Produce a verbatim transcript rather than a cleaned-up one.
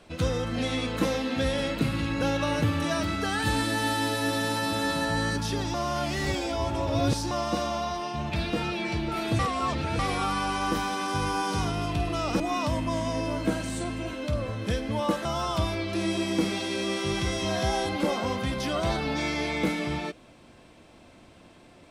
Torni con me davanti a te, ma io lo so.